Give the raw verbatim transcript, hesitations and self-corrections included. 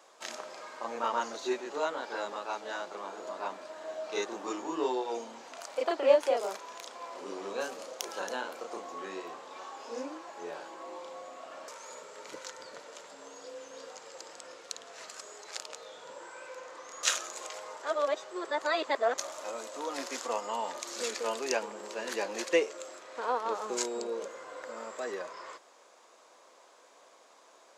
pengimaman masjid itu kan ada makamnya, termasuk makam Kiai Tunggul Wulung. Itu beliau siapa? Wulung kan usahanya Ketunggule. Hmm. Ya. Kalau itu Niti Prono, Niti Prono itu yang misalnya yang nitik oh, oh, oh. Itu apa ya?